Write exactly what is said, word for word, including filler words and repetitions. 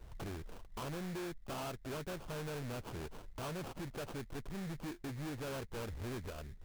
আনন্দে তার quarter final ম্যাচে কামস্কির কাছে প্রথম দিকে এগিয়ে যাওয়ার পর হেরে যান।